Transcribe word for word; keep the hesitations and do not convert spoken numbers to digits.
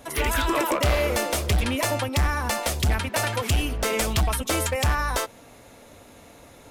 Ele se fuder, tem que me acompanhar. Minha vida tá corrida, eu não posso te esperar.